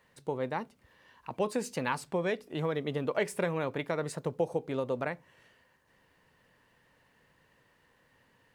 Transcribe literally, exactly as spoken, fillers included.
spovedať. A po ceste na spoveď, ja hovorím, idem do extrémneho príkladu, aby sa to pochopilo dobre,